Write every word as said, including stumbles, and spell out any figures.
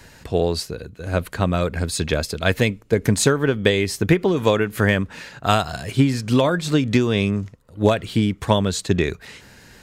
polls that have come out have suggested. I think the conservative base, the people who voted for him, uh, he's largely doing what he promised to do.